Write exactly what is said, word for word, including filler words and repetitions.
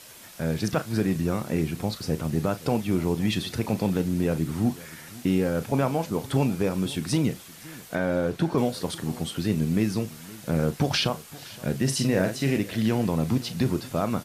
Euh, J'espère que vous allez bien et je pense que ça va être un débat tendu aujourd'hui. Je suis très content de l'animer avec vous. Et euh, premièrement, je me retourne vers Monsieur Xing. Euh, tout commence lorsque vous construisez une maison euh, pour chat euh, destinée à attirer les clients dans la boutique de votre femme.